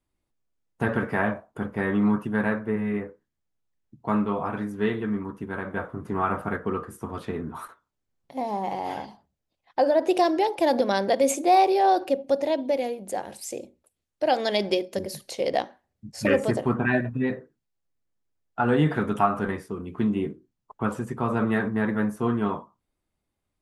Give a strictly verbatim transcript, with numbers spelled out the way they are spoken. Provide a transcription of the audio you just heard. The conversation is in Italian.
Sai perché? Perché mi motiverebbe, quando al risveglio, mi motiverebbe a continuare a fare quello che sto facendo. Eh, Allora ti cambio anche la domanda. Desiderio che potrebbe realizzarsi, però non è detto che succeda, Eh, solo se potrebbe. potrebbe... Allora, io credo tanto nei sogni, quindi qualsiasi cosa mi, mi arriva in sogno